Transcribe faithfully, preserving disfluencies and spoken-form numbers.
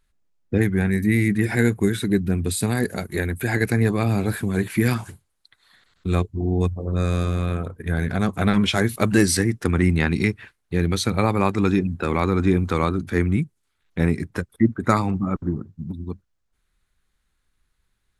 طيب يعني دي دي حاجة كويسة جدا، بس أنا عاي- يعني في حاجة تانية بقى هرخم عليك فيها. لو آه، يعني أنا أنا مش عارف أبدأ إزاي التمارين، يعني إيه؟ يعني مثلا ألعب العضلة دي إمتى والعضلة دي إمتى والعضلة، فاهمني؟ يعني الترتيب بتاعهم بقى بيبقى بالظبط.